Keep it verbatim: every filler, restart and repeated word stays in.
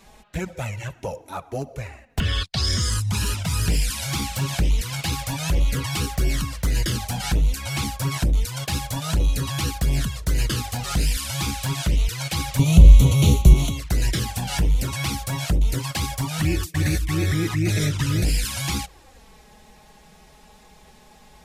Pineapple apple pen.